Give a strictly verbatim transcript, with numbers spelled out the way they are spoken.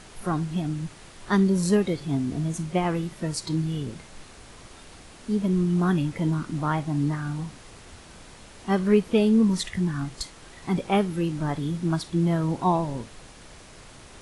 from him and deserted him in his very first need. Even money cannot buy them now. Everything must come out, and everybody must know all.